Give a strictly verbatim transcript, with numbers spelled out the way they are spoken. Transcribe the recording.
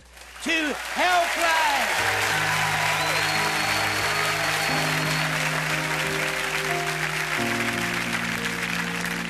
to Helpline.